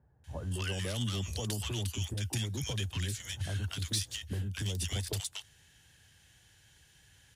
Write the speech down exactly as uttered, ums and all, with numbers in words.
Les gendarmes, dont trois d'entre eux ont été incommodés par des poulets intoxiqués. La victime a été transportée.